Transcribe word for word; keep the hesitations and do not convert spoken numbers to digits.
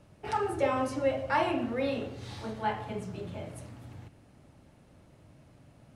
When it comes down to it, I agree with let kids be kids.